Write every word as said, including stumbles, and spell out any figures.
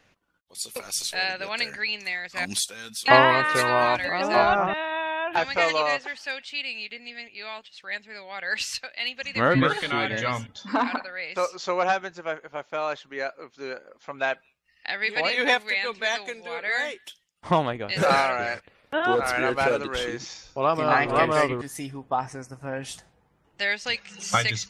What's the fastest way uh, to The one there? in green there is Homesteads. Oh, I fell off. Oh, oh my god, you guys are so cheating. You didn't even, you all just ran through the water. So anybody that ran through the water jumped out of the race. So, so what happens if I if I fell? I should be out of the from that. Everybody Why you have to go back and do it right? Oh my god. All right. All right, I'm out of the race. Well, I'm out, I'm out of the... to see who passes the first. There's like six just...